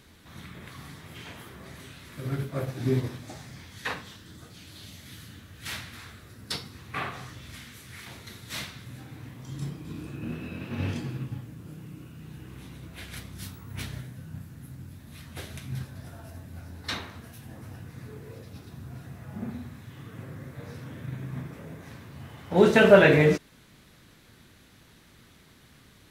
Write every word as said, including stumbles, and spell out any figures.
Давай спать, делай. उस चलता लगे